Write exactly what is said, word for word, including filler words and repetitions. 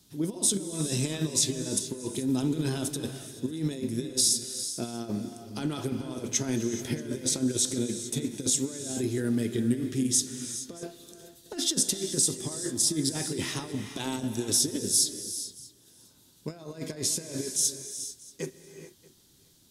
We've also got one of the handles here that's broken. I'm going to have to remake this. Um, I'm not going to bother trying to repair this. I'm just going to take this right out of here and make a new piece. But let's just take this apart and see exactly how bad this is. Well, like I said, it's it,